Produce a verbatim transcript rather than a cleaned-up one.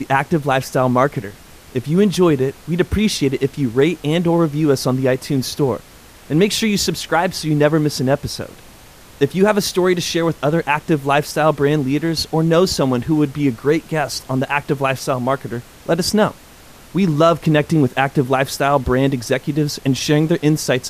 The Active Lifestyle Marketer. If you enjoyed it, we'd appreciate it if you rate and or review us on the iTunes Store. And make sure you subscribe so you never miss an episode. If you have a story to share with other active lifestyle brand leaders or know someone who would be a great guest on the Active Lifestyle Marketer, let us know. We love connecting with active lifestyle brand executives and sharing their insights